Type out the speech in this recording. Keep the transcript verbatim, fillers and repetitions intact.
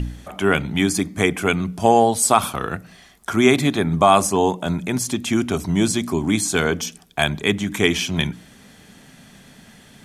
Actor and music patron Paul Sacher created in Basel an Institute of Musical Research and Education in